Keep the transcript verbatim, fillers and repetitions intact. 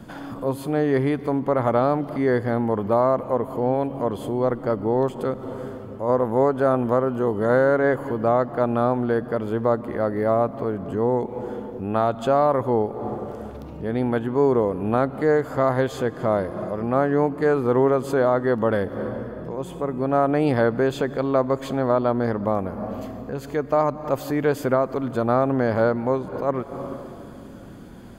उसने यही तुम पर हराम किए हैं मुर्दार और खून और सूअर का गोश्त और वो जानवर जो गैर खुदा का नाम लेकर ज़िबा किया गया, तो जो नाचार हो यानी मजबूर हो, न के ख्वाहिश से खाए और न यूँ के ज़रूरत से आगे बढ़े, तो उस पर गुनाह नहीं है। बेशक अल्लाह बख्शने वाला मेहरबान है। इसके तहत तफसीर सिरातुल जनान में है मुज़तर